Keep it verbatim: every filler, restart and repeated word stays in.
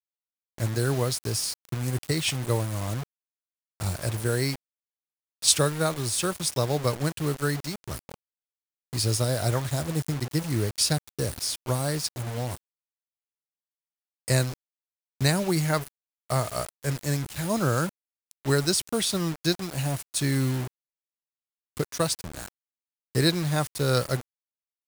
And there was this communication going on uh, at a very, started out at a surface level, but went to a very deep level. He says, I, I don't have anything to give you except this, rise and walk. And now we have uh, an, an encounter where this person didn't have to put trust in that. They didn't have to uh,